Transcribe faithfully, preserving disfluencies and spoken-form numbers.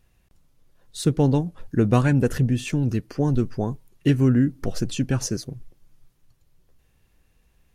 Cependant, le barème d'attribution des points de points évolue pour cette super saison.